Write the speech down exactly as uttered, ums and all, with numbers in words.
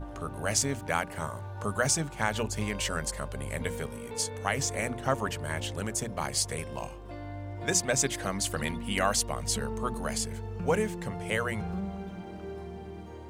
Progressive dot com. Progressive Casualty Insurance Company and Affiliates. Price and coverage match limited by state law. This message comes from N P R sponsor Progressive. What if comparing